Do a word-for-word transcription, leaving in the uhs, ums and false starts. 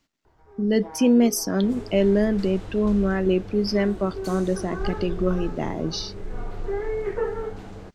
Le Timesson est l'un des tournois les plus importants de sa catégorie d'âge.